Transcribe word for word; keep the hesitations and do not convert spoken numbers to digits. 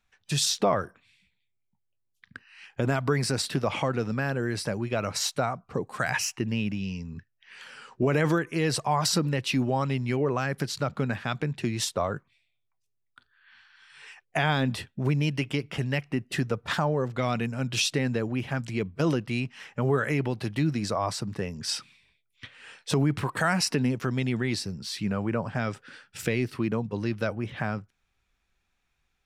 to start. And that brings us to the heart of the matter, is that we got to stop procrastinating. Whatever it is awesome that you want in your life, it's not going to happen till you start. And we need to get connected to the power of God and understand that we have the ability and we're able to do these awesome things. So we procrastinate for many reasons. You know, we don't have faith. We don't believe that we have